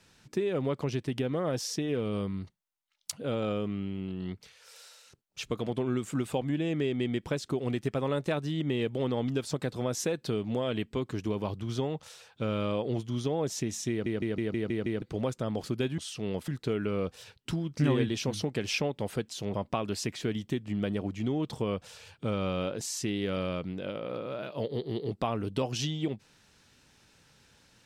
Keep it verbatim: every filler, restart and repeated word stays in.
Moi, quand j'étais gamin, assez... Euh, euh, je sais pas comment on le, le formuler, mais, mais, mais presque, on n'était pas dans l'interdit, mais bon, on est en mille neuf cent quatre-vingt-sept, moi à l'époque, je dois avoir douze ans, euh, onze douze ans, c'est, c'est, pour moi c'était un morceau d'adulte, son culte, le, toutes les, oui. les chansons qu'elle chante, en fait, sont, enfin, parlent de sexualité d'une manière ou d'une autre, euh, c'est, euh, euh, on, on, on parle d'orgie, on